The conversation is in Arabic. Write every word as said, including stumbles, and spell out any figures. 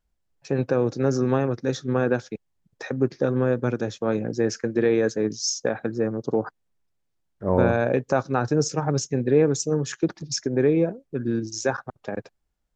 عشان انت لو تنزل مية ما تلاقيش المية دافية، تحب تلاقي المية باردة شوية زي اسكندرية زي الساحل زي مطروح. اه. فانت اقنعتني الصراحة باسكندرية، بس انا مشكلتي في اسكندرية الزحمة بتاعتها.